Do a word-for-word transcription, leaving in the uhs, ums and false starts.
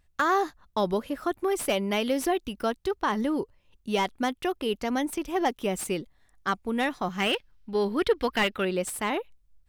আহ! অৱশেষত মই চেন্নাইলৈ যোৱাৰ টিকটটো পালোঁ। ইয়াত মাত্ৰ কেইটামান ছিটহে বাকী আছিল। আপোনাৰ সহায়ে বহুত উপকাৰ কৰিলে ছাৰ।